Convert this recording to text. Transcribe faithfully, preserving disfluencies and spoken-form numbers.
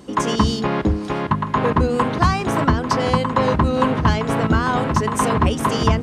Baboon climbs the mountain, baboon climbs the mountain, so hasty and